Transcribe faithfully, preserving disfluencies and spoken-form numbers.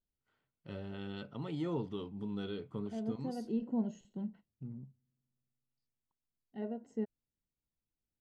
Ee, ama iyi oldu bunları Evet evet, konuştuğumuz. iyi konuştun. Evet.